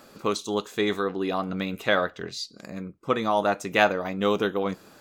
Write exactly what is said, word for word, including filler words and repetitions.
supposed to look favorably on the main characters. And putting all that together, I know they're going